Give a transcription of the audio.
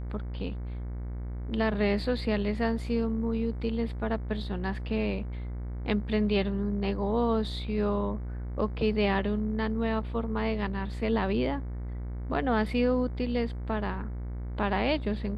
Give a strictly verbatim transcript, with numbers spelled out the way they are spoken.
porque las redes sociales han sido muy útiles para personas que emprendieron un negocio o que idearon una nueva forma de ganarse la vida. Bueno, ha sido útiles para, para ellos en